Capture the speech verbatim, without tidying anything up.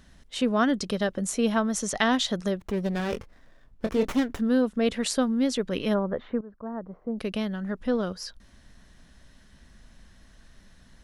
She wanted to get up and see how Missus Ashe had lived through the night, but the attempt to move made her so miserably ill that she was glad to sink again on her pillows.